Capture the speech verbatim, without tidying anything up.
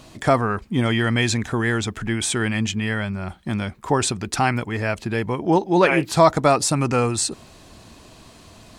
cover, you know, your amazing career as a producer and engineer in the in the course of the time that we have today. But we'll we'll let right. you talk about some of those